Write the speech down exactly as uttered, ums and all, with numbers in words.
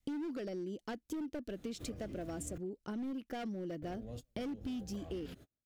ಇವುಗಳಲ್ಲಿ ಅತ್ಯಂತ ಪ್ರತಿಷ್ಠಿತ ಪ್ರವಾಸವು ಅಮೆರಿಕ ಮೂಲದ ಎಲ್ ಪಿ ಜಿ ಎ